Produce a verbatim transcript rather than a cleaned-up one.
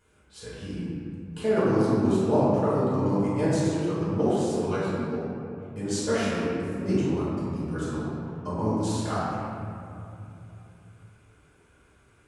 said he. Cannibalism was long prevalent among the ancestors of the most civilized people, and especially, if the nature wanted to be personal, among the Skai.